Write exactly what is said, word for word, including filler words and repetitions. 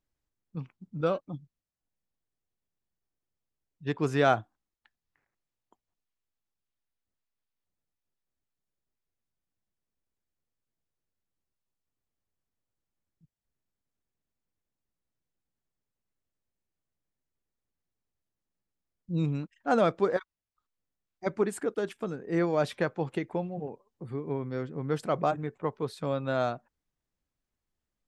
Não, de cozinhar. Uhum. Ah, não, é por, é, é por isso que eu tô te falando. Eu acho que é porque como o, o meu, os meus trabalhos me proporciona